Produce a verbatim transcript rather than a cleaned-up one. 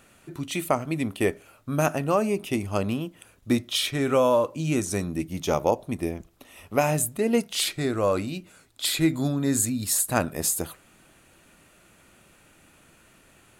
پوچی فهمیدیم که معنای کیهانی به چرایی زندگی جواب میده و از دل چرایی چگونه زیستن استخراج